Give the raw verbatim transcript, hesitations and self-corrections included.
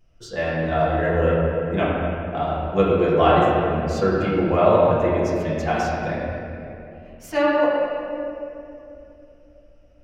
and uh, you're able to, you know, uh, live a good life and serve people well, I think it's a fantastic thing. So